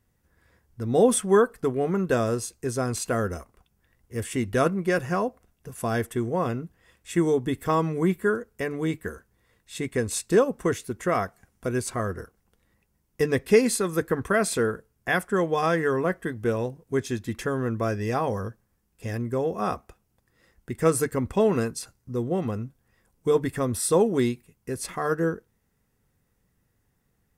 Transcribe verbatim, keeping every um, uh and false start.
The most work the woman does is on startup. If she doesn't get help, the five two one, she will become weaker and weaker. She can still push the truck, but it's harder. In the case of the compressor, after a while your electric bill, which is determined by the hour, can go up. Because the components, the woman, will become so weak it's harder